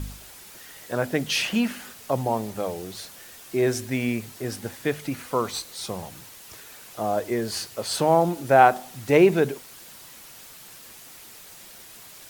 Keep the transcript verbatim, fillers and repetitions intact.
And I think chief among those is the is the fifty-first Psalm. Uh, is a psalm that David